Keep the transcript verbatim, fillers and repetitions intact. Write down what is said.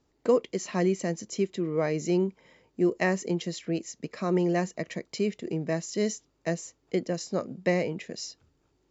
Gold is highly sensitive to rising U S interest rates, becoming less attractive to investors as it does not bear interest.